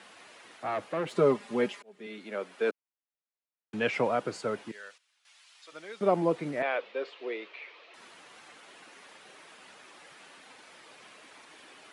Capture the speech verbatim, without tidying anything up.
Uh, first of which will be, you know, this initial episode here. So the news that I'm looking at this week